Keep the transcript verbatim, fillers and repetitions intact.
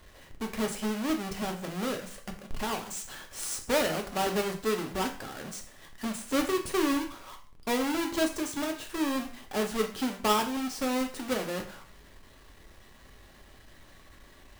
because he wouldn't have the mirth at the palace spoiled by those dirty blackguards, and thither too only just as much food as would keep body and soul together